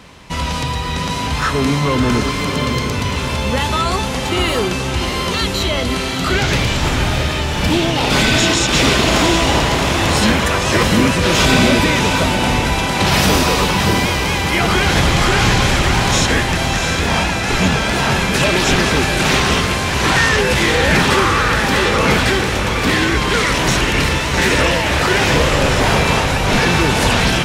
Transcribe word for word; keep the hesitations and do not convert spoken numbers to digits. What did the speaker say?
Rebel two, action!